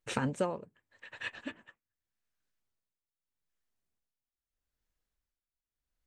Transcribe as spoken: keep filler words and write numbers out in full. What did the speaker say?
烦躁了。